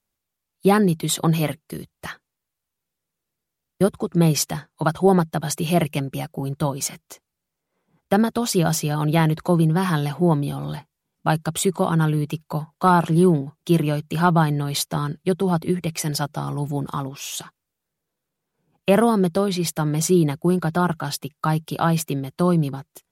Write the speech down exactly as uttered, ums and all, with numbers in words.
Jännitys on herkkyyttä. Jotkut meistä ovat huomattavasti herkempiä kuin toiset. Tämä tosiasia on jäänyt kovin vähälle huomiolle, vaikka psykoanalyytikko Carl Jung kirjoitti havainnoistaan jo tuhatyhdeksänsataaluvun alussa. Eroamme toisistamme siinä, kuinka tarkasti kaikki aistimme toimivat